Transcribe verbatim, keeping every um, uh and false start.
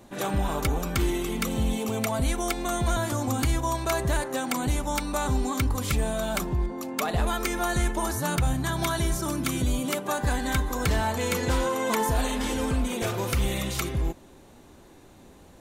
Yamwa bombeni mwe mwali bomba mayo mwali bomba tata mwali bomba mwankusha Wala bambi vale posa bana mwali sungili le paka na kula lelo Sale milundi la kofie shiku